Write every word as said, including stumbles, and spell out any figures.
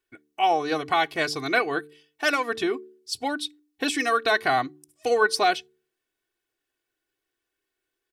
all the other podcasts on the network, head over to sportshistorynetwork.com forward slash